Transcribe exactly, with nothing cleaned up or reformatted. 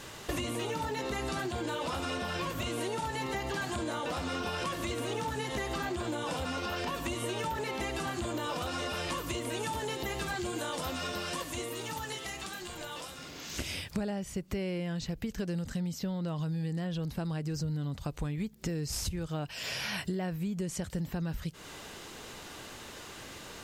Voilà, c'était un chapitre de notre émission dans Remue Ménage, Jeune Femme Radio Zone quatre-vingt-treize point huit sur la vie de certaines femmes africaines.